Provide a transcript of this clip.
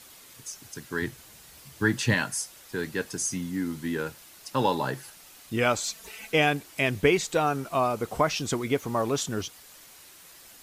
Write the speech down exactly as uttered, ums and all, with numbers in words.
it's it's a great great chance to get to see you via Telelife. Yes, and and based on uh, the questions that we get from our listeners,